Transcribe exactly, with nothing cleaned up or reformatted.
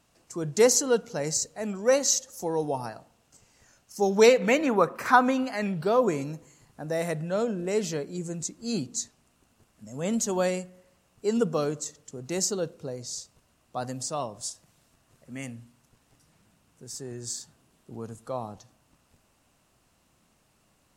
to a desolate place and rest for a while. For where many were coming and going, and they had no leisure even to eat. And they went away in the boat to a desolate place by themselves. Amen. This is the word of God.